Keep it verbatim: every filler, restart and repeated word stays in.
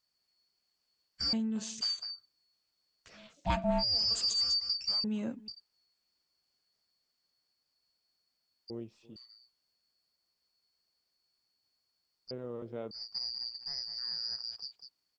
Miedo. Uy, sí. Pero, o sea,